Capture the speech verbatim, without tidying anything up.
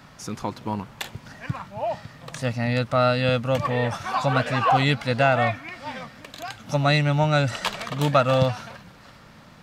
centralt i banan. Så jag kan hjälpa, jag är bra på att komma till på djupled där och komma in med många gubbar och